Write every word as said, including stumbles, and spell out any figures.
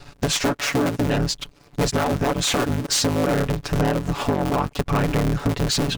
The structure of the nest is not without a certain similarity to that of the home occupied during the hunting season.